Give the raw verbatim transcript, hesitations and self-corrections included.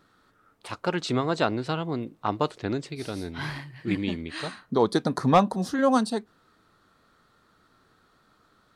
작가를 지망하지 않는 사람은 안 봐도 되는 책이라는 의미입니까? 근데 어쨌든 그만큼 훌륭한 책